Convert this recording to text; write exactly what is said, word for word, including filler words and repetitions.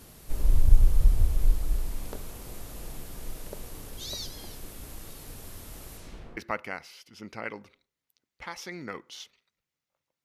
This podcast is entitled Passing Notes.